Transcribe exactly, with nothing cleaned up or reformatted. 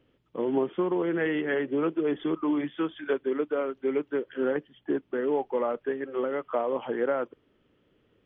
oo mansuur inay ay dawladdu ay soo dhaweyso sida dawladda dawladda United States bay u ogolaatay in laga qaado xayiraad